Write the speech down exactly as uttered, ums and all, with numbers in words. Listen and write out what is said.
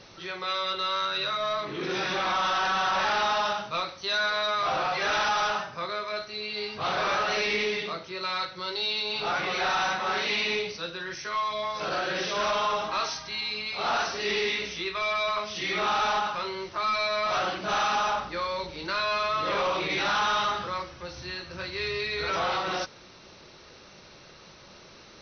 युज्यमानाय भक्त्या भगवती अखिलात्मनि सदृशो अस्ति शिव पंथा योगिना प्रसिद्धये